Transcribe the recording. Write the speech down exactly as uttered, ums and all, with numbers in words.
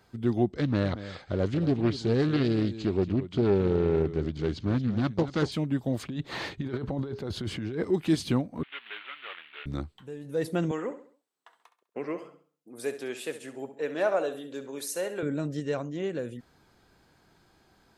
de groupe M R à la ville de Bruxelles et qui redoute, euh, David Weissman, une importation du conflit. Il répondait à ce sujet aux questions de Blaise Underlinden. David Weissman, bonjour. Bonjour. Vous êtes chef du groupe M R à la ville de Bruxelles. Lundi dernier, la ville